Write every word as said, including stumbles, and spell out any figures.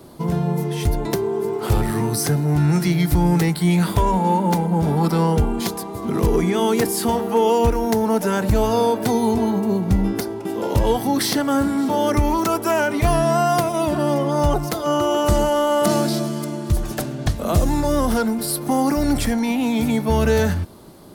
هر روزمون دیوونگی ها داشت، رویای تو بارون و دریا بود، آغوش من بارون و دریا داشت، اما هنوز بارون که میباره